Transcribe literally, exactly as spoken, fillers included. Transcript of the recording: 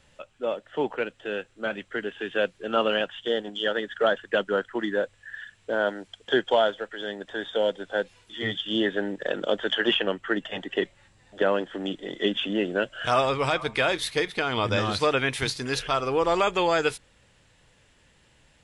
uh, full credit to Matty Priddis, who's had another outstanding year. I think it's great for W A footy that um, two players representing the two sides have had huge years, and, and it's a tradition I'm pretty keen to keep going from each year, you know. I hope it goes, keeps going like that. Nice. There's a lot of interest in this part of the world. I love the way the